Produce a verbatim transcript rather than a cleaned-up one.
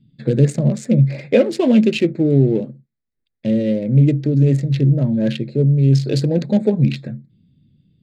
As coisas são assim. Eu não sou muito, tipo, eh, milito nesse sentido não, eu acho que eu me eu sou muito conformista.